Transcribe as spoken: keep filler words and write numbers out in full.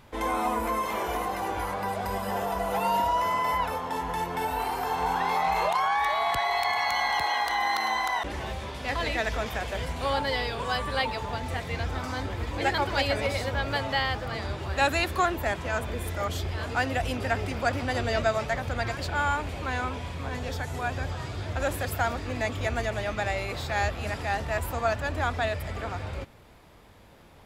Értékelni a koncertet? Ó, nagyon jó volt, a legjobb koncert életemben. Vagy nem tudom, hogy az életemben, de, de nagyon jó volt. De az év koncertje, az biztos. Ja. Annyira interaktív volt, így nagyon-nagyon bevonták a tömeget, és ah, nagyon, nagyon ügyesek voltak. Az összes számot mindenki ilyen nagyon-nagyon beleéléssel énekelte, szóval a Twenty One Pilots egy rohadt